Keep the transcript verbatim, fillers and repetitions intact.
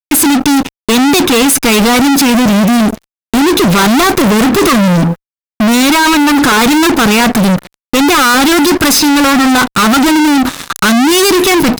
Facility എന്റെ case കൈകാര്യം ചെയ്ത രീതിയിൽ എനിക്ക് വല്ലാത്ത വെറുപ്പ് തോന്നുന്നു. നേരാവണ്ണം കാര്യങ്ങൾ പറയാത്തതും എന്റെ ആരോഗ്യ പ്രശ്നങ്ങളോടുള്ള അവഗണനയും അംഗീകരിക്കാൻ പറ്റില്ല.